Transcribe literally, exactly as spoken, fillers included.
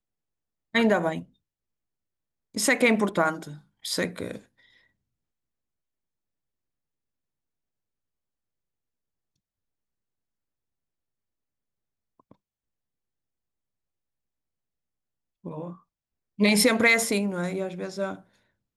Ainda bem. Isso é que é importante. Isso é que. Boa. Nem sempre é assim, não é? E às vezes há.